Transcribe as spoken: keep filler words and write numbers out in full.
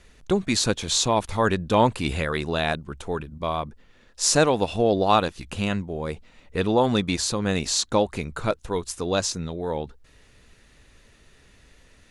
"Don't be such a soft-hearted donkey, Harry, lad," retorted Bob. "Settle the whole lot if you can, boy. It'll only be so many skulking cutthroats the less in the world."